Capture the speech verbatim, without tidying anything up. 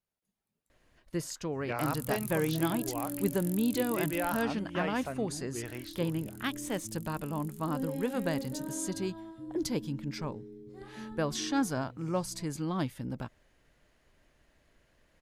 This story ended that very night, with the Medo and Persian allied forces gaining access to Babylon via the riverbed into the city and taking control. Belshazzar lost his life in the battle.